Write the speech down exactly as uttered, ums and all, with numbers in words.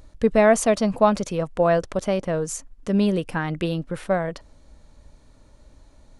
Prepare a certain quantity of boiled potatoes, the mealy kind being preferred.